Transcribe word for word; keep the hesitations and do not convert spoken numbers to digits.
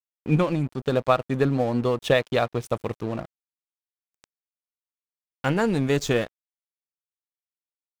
non in tutte le parti del mondo c'è chi ha questa fortuna. Andando invece